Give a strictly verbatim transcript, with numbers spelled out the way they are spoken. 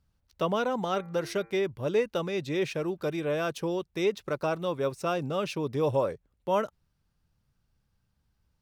તમારા માર્ગદર્શકે ભલે તમે જે શરૂ કરી રહ્યા છો તે જ પ્રકારનો વ્યવસાય ન શોધ્યો હોય, પણ